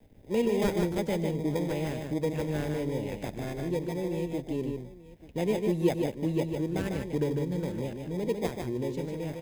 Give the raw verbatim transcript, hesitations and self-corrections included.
ไม่รู้ว่ามึงเข้าใจมึงกูบ้างไหมอ่ะกูไปทำงานเหนื่อยๆกลับมาน้ำเย็นก็ไม่มีให้กูกินแล้วเนี่ยกูเหยียบเนี่ยกูเหยียบพื้นบ้านเนี่ยกูเดินบนถนนเนี่ยมึงไม่ได้กวาดถูเลยใช่ไหมเนี่ย